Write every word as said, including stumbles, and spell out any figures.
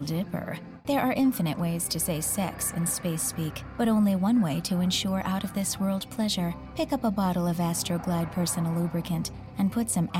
Dipper. There are infinite ways to say sex in space speak, but only one way to ensure out-of-this-world pleasure. Pick up a bottle of Astroglide Personal Lubricant and put some